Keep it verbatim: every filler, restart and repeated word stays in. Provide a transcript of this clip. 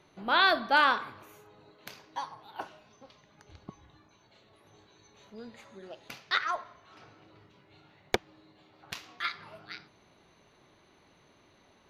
My box. Literally. Ow.